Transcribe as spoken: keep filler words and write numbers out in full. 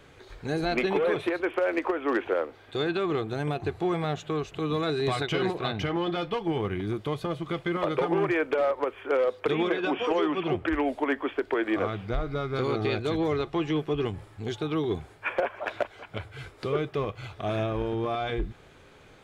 Ne znate niko... Niko je s jedne strane, niko je s druge strane. To je dobro, da nemate pojma što, što dolazi pa sa koje strane. A čemu onda dogovori? To sam vas ukapirao da tamo... Dogovor je da vas a, prime da u svoju u skupinu ukoliko ste pojedinac. A da, da, da. To ti je znači... dogovor da pođu u podrum, ništa drugo. To je to. A, ovaj...